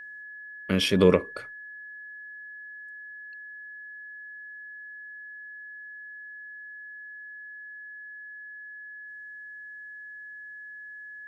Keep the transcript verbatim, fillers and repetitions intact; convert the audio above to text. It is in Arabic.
ماشي دورك.